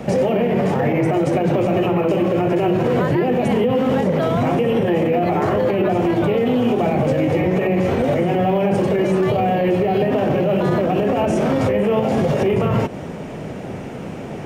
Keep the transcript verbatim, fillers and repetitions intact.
Ahí están los cascos también la maratón internacional. Miguel Castellón, también para Ángel, para Miguel, para José Vicente. Vengan enhorabuena a sus tres atletas, perdón, a sus tres atletas, Pedro, Prima.